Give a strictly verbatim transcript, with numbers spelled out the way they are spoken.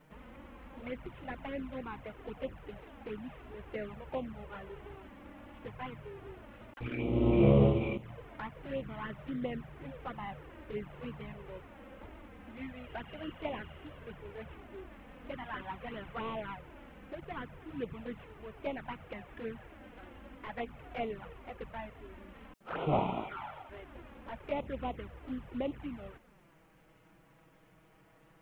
Mais si tu n'as pas un bon matin, peut-être que c'est vraiment comme moral. C'est pas évident. Parce que dans la vie même, une femme a besoin d'un homme. Oui, oui, parce que même si elle a tout le bonheur du monde, si elle a la gueule, elle va à l'âge. Même si elle a tout le bonheur du monde, si elle n'a pas quelqu'un avec elle, elle ne peut pas être heureuse. Parce qu'elle peut pas de coups, même si non.